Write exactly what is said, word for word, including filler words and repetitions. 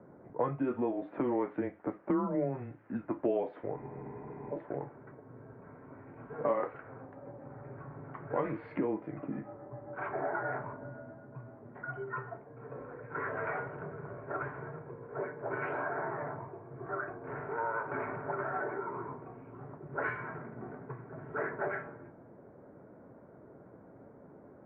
undead levels total, I think. The third one is the boss one. Boss one. Alright. Find the skeleton key.